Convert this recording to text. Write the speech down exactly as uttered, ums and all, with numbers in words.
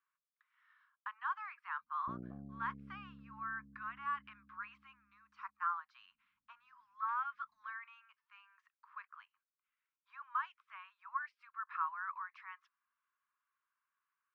Another example, let's say you're good at embracing new technology and you love learning things quickly. You might say your superpower or trans...